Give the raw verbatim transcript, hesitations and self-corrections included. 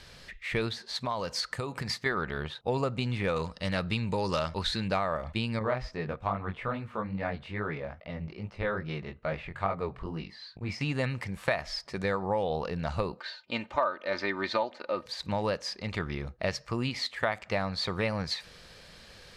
shows Smollett's co-conspirators Ola Binjo and Abimbola Osundara being arrested upon returning from Nigeria and interrogated by Chicago police. We see them confess to their role in the hoax, in part as a result of Smollett's interview, as police track down surveillance